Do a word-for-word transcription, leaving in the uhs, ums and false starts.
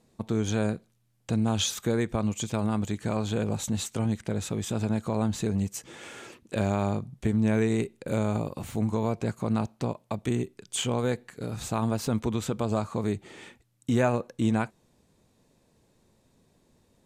že ten náš skvělý pan učitel nám říkal, že vlastně stromy, které jsou vysazené kolem silnic, by měly fungovat jako na to, aby člověk sám ve svém půdu seba záchovy jel jinak.